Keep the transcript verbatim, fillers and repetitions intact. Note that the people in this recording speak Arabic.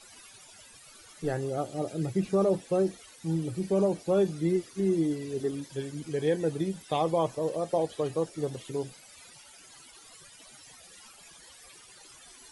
يعني ما فيش ولا اوفسايد، ما فيش ولا اوفسايد دي لل- لل- لريال مدريد بتاع اربع اربع اوفسايدات لبرشلونه.